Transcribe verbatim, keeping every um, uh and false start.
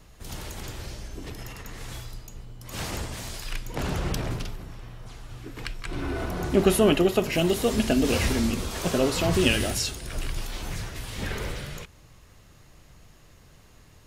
Io in questo momento cosa sto facendo? Sto mettendo pressure in mid. Ok, la possiamo finire, ragazzi.